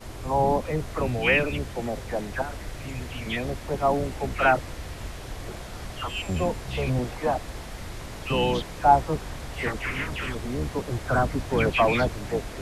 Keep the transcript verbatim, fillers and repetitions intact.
no en promover ni comercializar, y, y menos pues aún comprar. Segundo, denunciar los casos que ocurren, por ejemplo, el tráfico de fauna silvestre.